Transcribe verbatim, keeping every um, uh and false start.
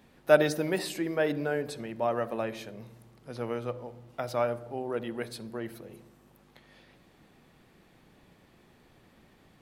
That is the mystery made known to me by revelation, as I, was, as I have already written briefly.